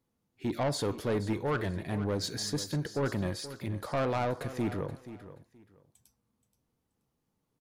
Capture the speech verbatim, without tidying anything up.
He also played the organ and was assistant organist in Carlisle Cathedral.